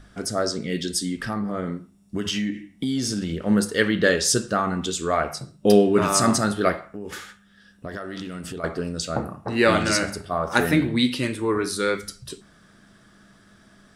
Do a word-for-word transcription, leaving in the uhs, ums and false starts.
advertising agency, you come home, would you easily, almost every day, sit down and just write? Or would it uh, sometimes be like, oof, like I really don't feel like doing this right now? Yeah, no. Just have to power through. I think weekends were reserved to